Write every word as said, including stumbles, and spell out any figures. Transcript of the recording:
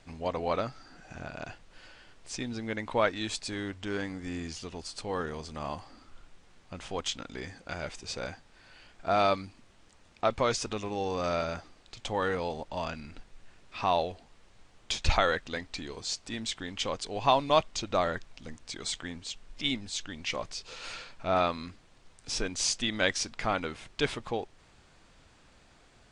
and Wada Wada. Uh, it seems I'm getting quite used to doing these little tutorials now, unfortunately, I have to say. Um, I posted a little uh, tutorial on how to direct link to your Steam screenshots, or how not to direct link to your screen Steam screenshots, um, since Steam makes it kind of difficult